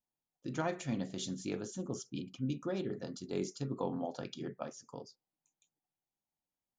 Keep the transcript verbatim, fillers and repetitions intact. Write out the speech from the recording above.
The drivetrain efficiency of a single-speed can be greater than today's typical multi-geared bicycles.